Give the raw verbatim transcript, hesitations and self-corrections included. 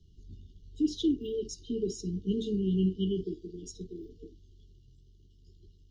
Christian Alex Peterson engineered and edited the rest of the record.